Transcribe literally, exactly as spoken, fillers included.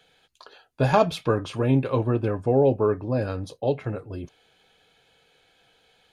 The Habsburgs reigned over their Vorarlberg lands alternately.